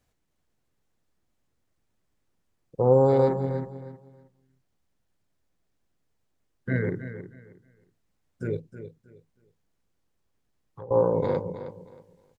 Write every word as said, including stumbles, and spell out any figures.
哦，嗯，是，哦，